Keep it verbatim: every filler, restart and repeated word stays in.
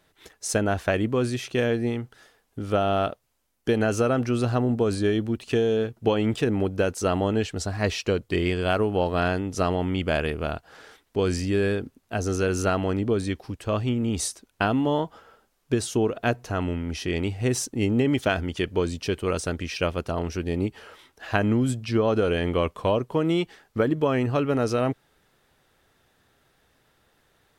سه نفری بازیش کردیم و به نظرم جزء همون بازیایی بود که با اینکه مدت زمانش مثلا هشتاد دقیقه رو واقعا زمان میبره و بازی از نظر زمانی بازی کوتاهی نیست، اما به سرعت تموم میشه. یعنی حس یعنی نمیفهمی که بازی چطور اصلا پیشرفت و تموم شد، یعنی هنوز جا داره انگار کار کنی، ولی با این حال به نظرم